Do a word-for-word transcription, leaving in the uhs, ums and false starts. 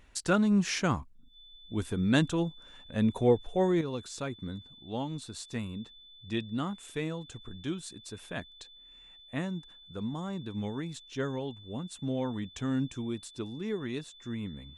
Stunning shock, with a mental and corporeal excitement long sustained, did not fail to produce its effect, and the mind of Maurice Gerald once more returned to its delirious dreaming.